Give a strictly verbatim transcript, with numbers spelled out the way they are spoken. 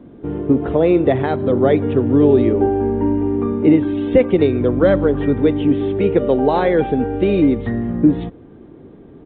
who claim to have the right to rule you. It is sickening the reverence with which you speak of the liars and thieves whose